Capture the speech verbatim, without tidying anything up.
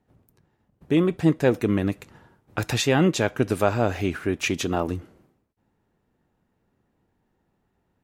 Bé mi pintel go minic, ach tá sé an deacair de bheithe a héhrúd tríd an Alín.